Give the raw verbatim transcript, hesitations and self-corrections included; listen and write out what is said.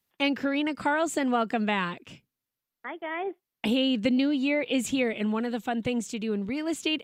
And Karina Carlson, welcome back. Hi, guys. Hey, the new year is here, and one of the fun things to do in real estate